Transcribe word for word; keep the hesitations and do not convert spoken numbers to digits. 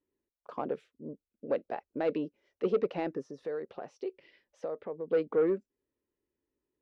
kind of went back. Maybe the hippocampus is very plastic, so it probably grew